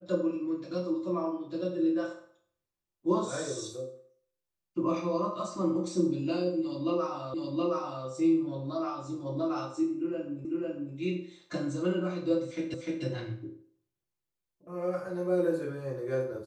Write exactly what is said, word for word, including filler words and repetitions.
والمنتجات اللي طالعه والمنتجات اللي داخله. ايوه بص، بالظبط. تبقى حوارات اصلا، اقسم بالله يا ابني، والله الع... والله العظيم، والله العظيم، والله العظيم، لولا الم- لولا المدير كان زمان الواحد دلوقتي في حته في حته تانيه. آه، احنا بقى لازم ايه نجهز